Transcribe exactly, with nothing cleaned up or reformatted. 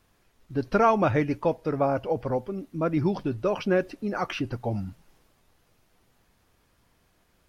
De traumahelikopter waard oproppen, mar dy hoegde dochs net yn aksje te kommen.